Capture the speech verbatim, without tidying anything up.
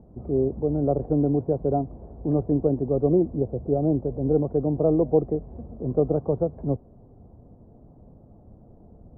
que bueno, en la región de Murcia serán unos cincuenta y cuatro mil, y efectivamente tendremos que comprarlo porque, entre otras cosas, nos